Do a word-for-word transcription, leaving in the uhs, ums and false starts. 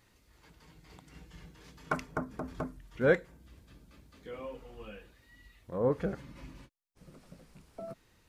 Jake? Go away. Okay.